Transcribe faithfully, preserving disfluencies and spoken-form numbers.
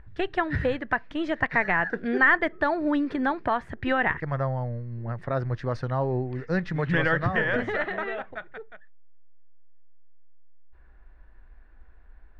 O que, que é um peido pra quem já tá cagado? Nada é tão ruim que não possa piorar. Quer mandar uma, uma frase motivacional ou antimotivacional? Melhor que essa.